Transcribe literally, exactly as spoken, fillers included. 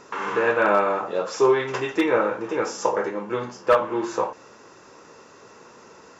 Then uh, yep. sewing, knitting a knitting a sock. I think a blue, dark blue sock.